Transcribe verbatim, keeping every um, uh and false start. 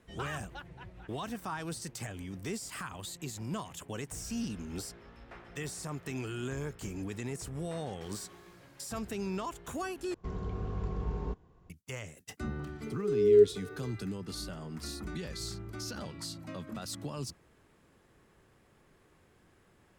Well, what if I was to tell you this house is not what it seems? There's something lurking within its walls. Something not quite dead. Through the years, you've come to know the sounds, yes, sounds of Pascual's